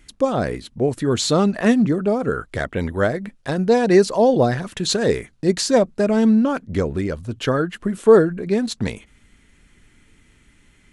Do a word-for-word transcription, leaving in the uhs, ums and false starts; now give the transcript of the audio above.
Spies, both your son and your daughter, Captain Gregg, and that is all I have to say, except that I am not guilty of the charge preferred against me."